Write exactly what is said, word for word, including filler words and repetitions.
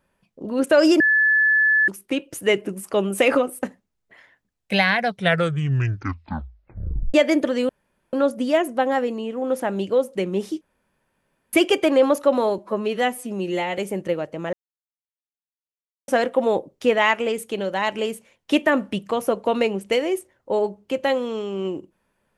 Gusto, oye, tus tips, de tus consejos. Claro, claro, dime en qué te- Ya dentro de un- unos días van a venir unos amigos de México. Sé que tenemos como comidas similares entre Guatemala. Saber cómo qué darles, qué no darles, qué tan picoso comen ustedes o qué tan